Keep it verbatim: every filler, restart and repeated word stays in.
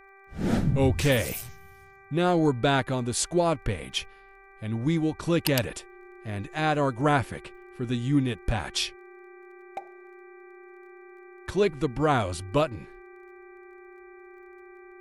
Okay, now we're back on the squad page, and we will click Edit and add our graphic for the unit patch. Click the Browse button.